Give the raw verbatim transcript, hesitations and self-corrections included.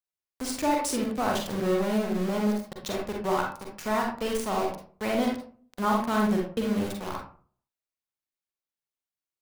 This track soon crushed under the weight of immense ejected rock like trap, basalt, granite, and all kinds of igneous rock.